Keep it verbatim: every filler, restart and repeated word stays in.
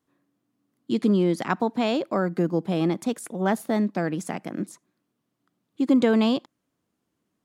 You can use Apple Pay or Google Pay, and it takes less than thirty seconds. You can donate